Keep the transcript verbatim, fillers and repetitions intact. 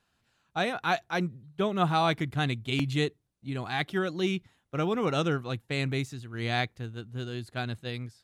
I I I don't know how I could kind of gauge it, you know, accurately, but I wonder what other like fan bases react to the, to those kind of things.